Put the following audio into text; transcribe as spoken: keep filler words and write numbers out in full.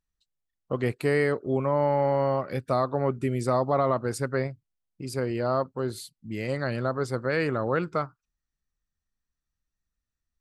Porque es que uno estaba como optimizado para la P S P y se veía pues bien ahí en la P S P y la vuelta.